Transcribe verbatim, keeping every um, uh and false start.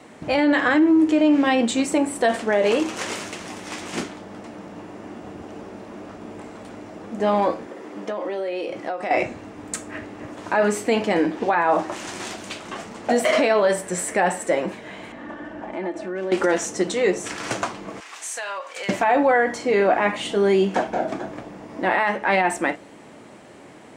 And I'm getting my juicing stuff ready. Don't, don't really, okay. I was thinking, wow, this kale is disgusting. And it's really gross to juice. So if I were to actually, now I asked my